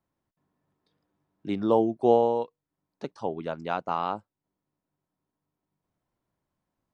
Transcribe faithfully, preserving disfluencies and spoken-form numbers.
連路過的途人也打